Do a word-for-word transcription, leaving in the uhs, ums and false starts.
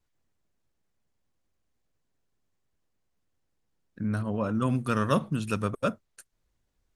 ان هو قال لهم جرارات مش دبابات.